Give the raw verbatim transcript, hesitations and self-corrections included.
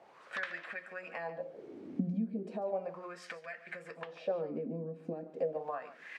fairly quickly, and you can tell when the glue is still wet because it will shine, it will reflect in the light.